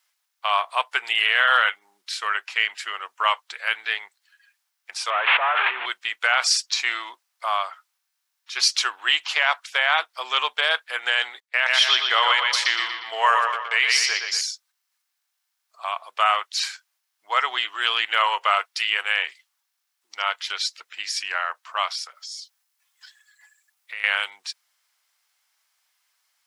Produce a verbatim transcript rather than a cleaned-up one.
uh, up in the air and sort of came to an abrupt ending. And so I thought it would be best to uh, just to recap that a little bit and then actually go into more of the basics uh, about what do we really know about D N A, not just the P C R process. And